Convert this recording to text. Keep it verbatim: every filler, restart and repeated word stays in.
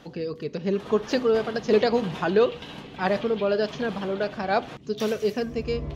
ওকে ওকে তো হেল্প করছে কোনো ব্যাপার না, ছেলেটা খুব ভালো। আর এখনো বলা যাচ্ছে না ভালো না খারাপ। তো চলো এখান থেকে